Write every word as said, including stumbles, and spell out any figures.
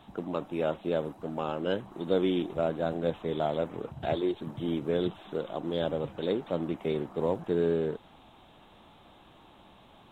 மத்திய ஆசியாவுக்குமான உதவி ராஜாங்க செயலாளர் ஆலிஸ் ஜி வெல்ஸ் அம்மையார் அவர்களை சந்திக்க இருக்கிறோம். திரு